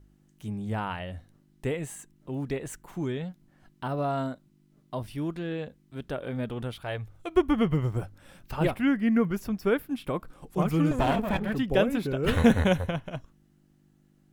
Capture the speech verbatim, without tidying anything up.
genial. Der ist, oh, der ist cool, aber auf Jodel wird da irgendwer drunter schreiben, Fahrstühle ja. gehen nur bis zum zwölften Stock und so eine Bahn fährt durch die ganze Stadt.